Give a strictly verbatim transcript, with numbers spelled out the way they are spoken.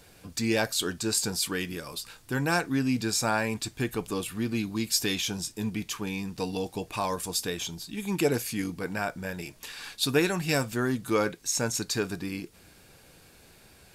D X or distance radios. They're not really designed to pick up those really weak stations in between the local powerful stations. You can get a few, but not many. So they don't have very good sensitivity